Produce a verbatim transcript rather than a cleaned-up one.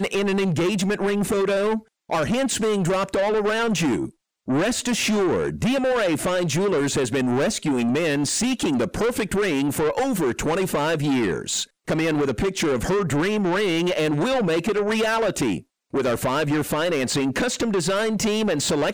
in an engagement ring photo? Are hints being dropped all around you? Rest assured, Diamore Fine Jewelers has been rescuing men seeking the perfect ring for over twenty-five years. Come in with a picture of her dream ring and we'll make it a reality. With our five-year financing, custom design team, and select